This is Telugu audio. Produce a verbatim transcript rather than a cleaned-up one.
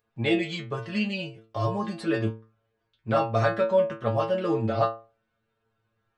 నేను ఈ బదిలీని ఆమోదించలేదు. నా బ్యాంక్ అకౌంట్ ప్రమాదంలో ఉందా?